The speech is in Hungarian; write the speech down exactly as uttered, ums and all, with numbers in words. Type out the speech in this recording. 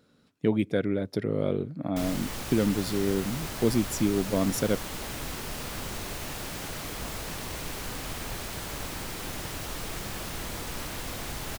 jogi területről, a különböző pozícióban szerep.